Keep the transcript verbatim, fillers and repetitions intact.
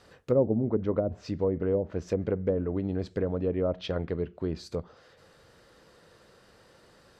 però comunque giocarsi poi i playoff è sempre bello, quindi noi speriamo di arrivarci anche per questo.